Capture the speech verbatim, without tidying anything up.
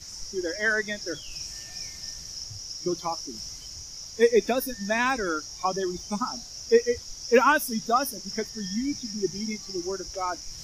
they're arrogant, they're, go talk to them. It, it doesn't matter how they respond. It, it, it honestly doesn't, because for you to be obedient to the Word of God,